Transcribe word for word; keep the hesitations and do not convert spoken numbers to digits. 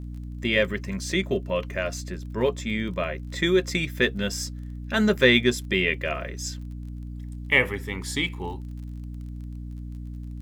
The Everything Sequel podcast is brought to you by Tuity Fitness and the Vegas Beer Guys. Everything Sequel